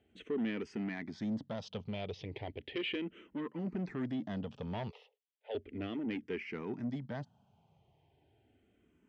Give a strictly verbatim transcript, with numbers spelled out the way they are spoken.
for Madison Magazine's Best of Madison competition are open through the end of the month. Help nominate this show in the Best